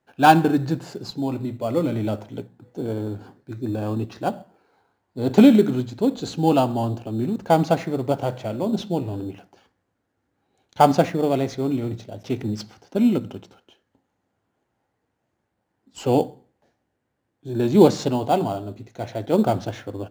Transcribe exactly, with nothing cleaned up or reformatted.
ለአንድ ድርጅት ስሞል የሚባለው ለሌላ ትልቅ ላይሆን ይችላል ትልልቅ ድርጅቶች ስሞል አማውንት ነው የሚሉት ከ50 ሺህ ብር በታች ያለውን ስሞል ነው የሚሉት ከ50 ሺህ ብር በላይ ሲሆን ሊሆን ይችላል ቼክ የሚጽፉት ትልልቅ ድርጅቶች ሶ ስለዚህ ወስነውታል ማለት ነው ፒቲ ካሻቸውን ከ50 ሺህ ብር